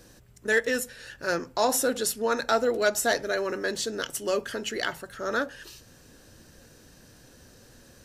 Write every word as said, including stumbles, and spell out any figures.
There is um, also just one other website that I want to mention. That's Low Country Africana.